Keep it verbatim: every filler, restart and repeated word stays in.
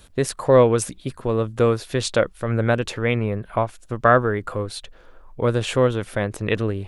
This coral was the equal of those fished up from the Mediterranean off the Barbary coast or the shores of France and Italy.